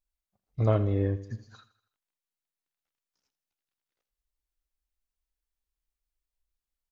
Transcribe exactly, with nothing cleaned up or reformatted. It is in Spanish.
No, ni idea.